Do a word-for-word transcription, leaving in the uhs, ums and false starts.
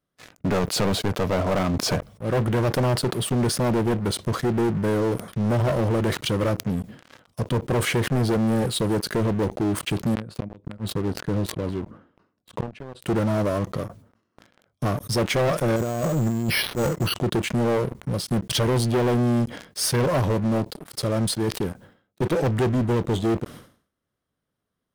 do celosvětového rámce. Rok devatenáct set osmdesát devět bez pochyby byl v mnoha ohledech převratný. A to pro všechny země sovětského bloku, včetně samotného Sovětského svazu. Skončila studená válka. A začala éra, v níž se uskutečnilo vlastně přerozdělení sil a hodnot v celém světě. Toto období bylo později